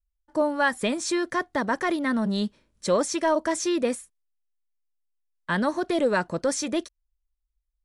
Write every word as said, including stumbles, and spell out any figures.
エアコンは先週買ったばかりなのに調子がおかしいです。あのホテルは今年でき